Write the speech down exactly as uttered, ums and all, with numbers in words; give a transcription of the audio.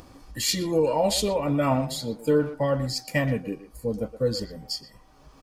She will also announce a third party's candidate for the presidency.